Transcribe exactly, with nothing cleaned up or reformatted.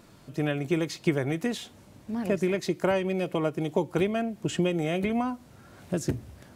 την ελληνική λέξη κυβερνήτης και τη λέξη crime είναι το λατινικό crimen, που σημαίνει έγκλημα. Έτσι.